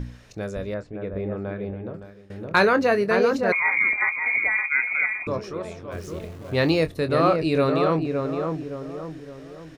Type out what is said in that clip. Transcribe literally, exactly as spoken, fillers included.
نظریت میگه بین النهرین اینا. الان جدیدا یک یعنی ابتدا ایرانیان ایرانیان